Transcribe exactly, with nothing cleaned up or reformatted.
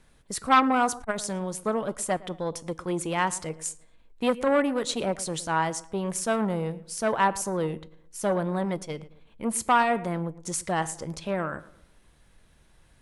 As Cromwell's person was little acceptable to the ecclesiastics, the authority which he exercised, being so new, so absolute, so unlimited, inspired them with disgust and terror.